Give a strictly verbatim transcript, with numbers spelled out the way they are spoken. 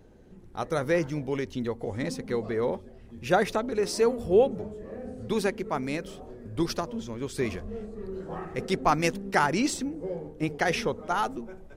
através de um boletim de ocorrência, que é o B O, já estabeleceu o roubo dos equipamentos dos tatuzões, ou seja, equipamento caríssimo, encaixotado,